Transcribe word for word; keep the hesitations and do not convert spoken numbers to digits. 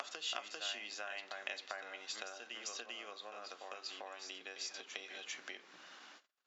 After she, After she resigned as Prime Minister, Mister Lee was one of the first foreign leaders to pay her tribute.